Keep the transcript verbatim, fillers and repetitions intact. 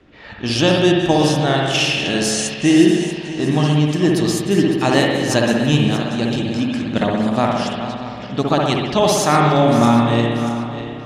żeby poznać styl, może nie tyle co styl, ale zagadnienia, jakie Blick brał na warsztat. Dokładnie to samo mamy